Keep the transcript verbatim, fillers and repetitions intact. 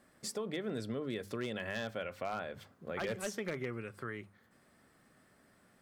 Still giving this movie a three and a half out of five. Like I, I think I gave it a three.